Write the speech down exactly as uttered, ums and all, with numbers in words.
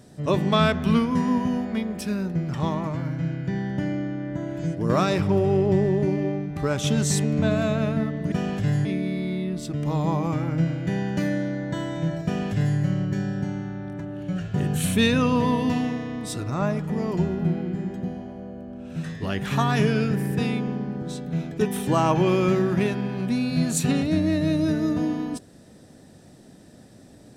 of my Bloomington heart, where I hold precious memories apart. It fills and I grow like higher things that flower in these hills.